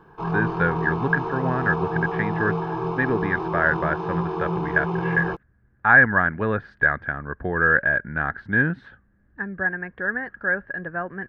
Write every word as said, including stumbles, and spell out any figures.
So if you're looking for one or looking to change yours, maybe it'll be inspired by some of the stuff that we have to share. I am Ryan Willis, downtown reporter at Knox News. I'm Brenna McDermott, Growth and Development